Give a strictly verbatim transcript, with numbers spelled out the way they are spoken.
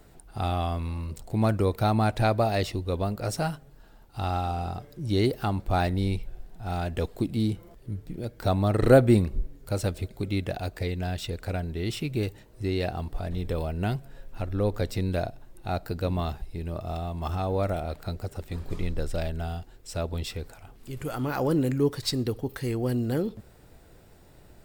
um, kuma doka ma ta ba a shugaban ƙasa uh, ya yi amfani uh, da kuɗi kamar rabin kasafin kuɗi da aka yi na shekaran da ya shige, zai yi amfani da wannan har lokacin da aka gama you know, a muhawara a kan kasafin kuɗi da za na sabon shekara. Ito amma a wannan lokacin da kuka yi wannan